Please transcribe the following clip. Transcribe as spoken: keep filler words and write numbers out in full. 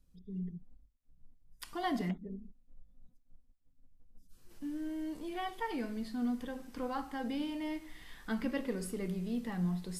Mm. Con la gente. Mm, in realtà io mi sono tro- trovata bene, anche perché lo stile di vita è molto